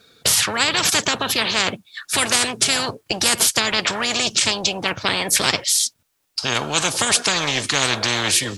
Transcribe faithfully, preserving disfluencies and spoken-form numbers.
right off the top of your head for them to get started really changing their clients' lives? Yeah, well, the first thing you've got to do is you